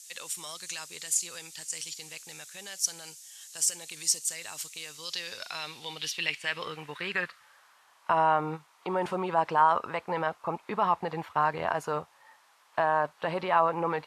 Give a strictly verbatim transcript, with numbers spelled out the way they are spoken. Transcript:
nicht auf morgen, glaube ich, dass sie eben tatsächlich den Weg nehmen können, sondern dass dann eine gewisse Zeit auch vergehen würde, ähm, wo man das vielleicht selber irgendwo regelt. Ähm, immerhin für mich war klar, wegnehmen kommt überhaupt nicht in Frage. Also äh, da hätte ich auch nochmal